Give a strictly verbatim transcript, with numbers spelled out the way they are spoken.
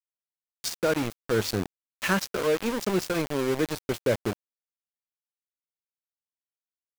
studies person has to, or even someone studying from a religious perspective,